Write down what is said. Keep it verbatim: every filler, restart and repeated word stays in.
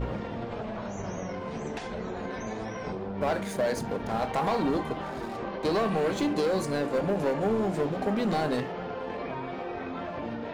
Claro que faz, pô. Tá, tá maluco. Pelo amor de Deus, né? Vamos, vamos, vamos combinar, né?